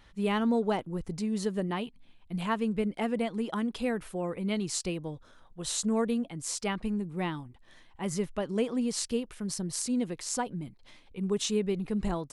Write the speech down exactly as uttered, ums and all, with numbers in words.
The animal wet with the dews of the night, and having been evidently uncared for in any stable, was snorting and stamping the ground, as if but lately escaped from some scene of excitement in which he had been compelled